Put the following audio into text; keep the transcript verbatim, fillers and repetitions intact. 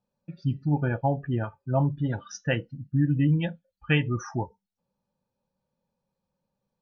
qui pourrait remplir l'Empire State Building près de fois.